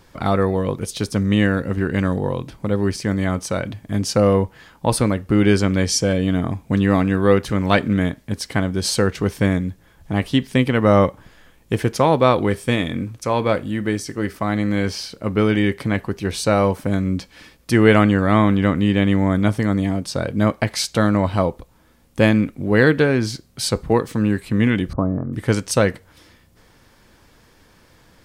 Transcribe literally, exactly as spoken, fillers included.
outer world. It's just a mirror of your inner world, whatever we see on the outside. And so also in like Buddhism, they say, you know, when you're on your road to enlightenment, it's kind of this search within. And I keep thinking about, if it's all about within, it's all about you basically finding this ability to connect with yourself and do it on your own. You don't need anyone, nothing on the outside, no external help. Then where does support from your community play in? Because it's like,